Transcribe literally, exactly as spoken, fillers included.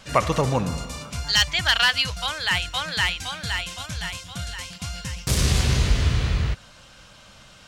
Per tot el món. La teva ràdio online, online, online, online, online.